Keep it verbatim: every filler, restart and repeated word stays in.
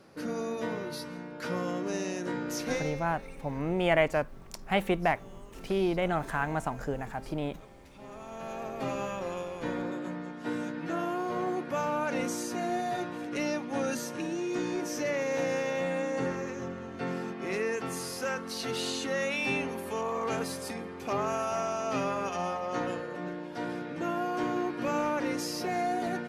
พอดีว่าผมมีอะไรจะให้ฟีดแบ็กที่ได้นอนค้างมาสองคืนนะครับที่นี่